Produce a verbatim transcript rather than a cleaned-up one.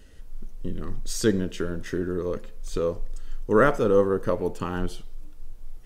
you know, signature intruder look. So we'll wrap that over a couple of times.